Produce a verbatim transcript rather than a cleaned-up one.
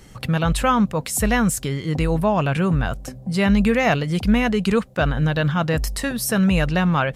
Och mellan Trump och Zelensky i det ovala rummet. Jenny Gurel gick med i gruppen när den hade ett tusen medlemmar